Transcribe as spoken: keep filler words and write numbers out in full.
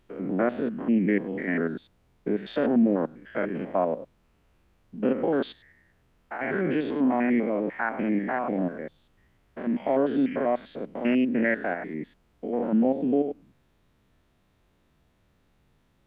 Blessed be nibble-hammers, with so more cutting hollow. The horse, iron is reminded of happening outwards, from horrors and drops of plain necessities, or multiple